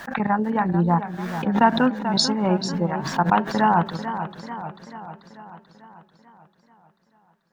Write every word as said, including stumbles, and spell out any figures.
erraldoiak dira, ez datoz mesedea iztera, zapaltzera dator.